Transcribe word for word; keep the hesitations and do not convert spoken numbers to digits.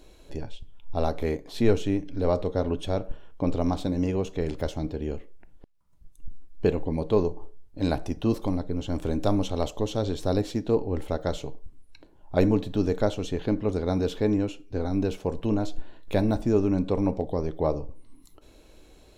a la que sí o sí le va a tocar luchar contra más enemigos que el caso anterior. Pero como todo, en la actitud con la que nos enfrentamos a las cosas está el éxito o el fracaso. Hay multitud de casos y ejemplos de grandes genios, de grandes fortunas, que han nacido de un entorno poco adecuado.